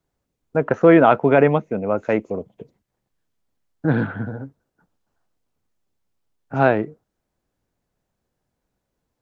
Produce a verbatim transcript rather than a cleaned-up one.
なんかそういうの憧れますよね、若い頃って。はい。